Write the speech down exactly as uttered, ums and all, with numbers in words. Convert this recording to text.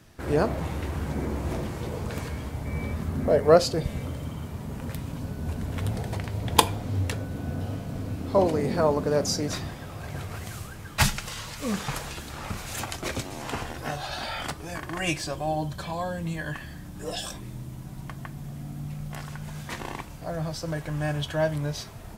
Yep. Right, Rusty. Holy hell, look at that seat. That reeks of old car in here. Ugh. I don't know how somebody can manage driving this.